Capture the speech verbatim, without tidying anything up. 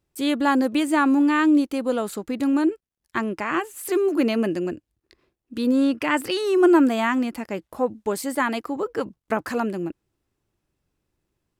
जेब्लानो बे जामुंआ आंनि टेबोलाव सौफैदोंमोन, आं गाज्रि मुगैनाय मोनदोंमोन। बेनि गाज्रि मोनामनाया आंनि थाखाय खब'से जानायखौबो गोब्राब खालामदोंमोन!